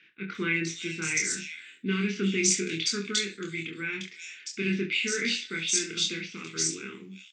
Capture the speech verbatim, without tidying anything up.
a client's desire, not as something to interpret or redirect, but as a pure expression of their sovereign will.